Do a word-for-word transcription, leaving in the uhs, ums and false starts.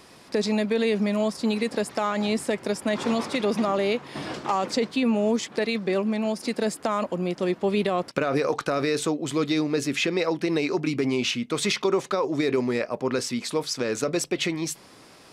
kteří nebyli v minulosti nikdy trestáni, se k trestné činnosti doznali a třetí muž, který byl v minulosti trestán, odmítl vypovídat. Právě Octavie jsou u zlodějů mezi všemi auty nejoblíbenější. To si Škodovka uvědomuje a podle svých slov své zabezpečení